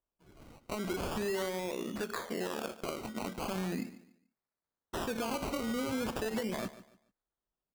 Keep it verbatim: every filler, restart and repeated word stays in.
and to feel the core of my tummy. So that's what really was sitting there.